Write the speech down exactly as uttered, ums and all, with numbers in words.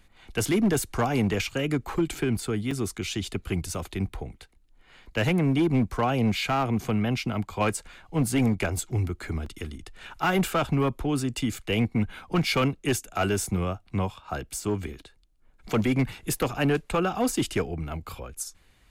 Das Leben des Brian, der schräge Kultfilm zur Jesusgeschichte, bringt es auf den Punkt. Da hängen neben Brian Scharen von Menschen am Kreuz und singen ganz unbekümmert ihr Lied. Einfach nur positiv denken und schon ist alles nur noch halb so wild. Von wegen ist doch eine tolle Aussicht hier oben am Kreuz.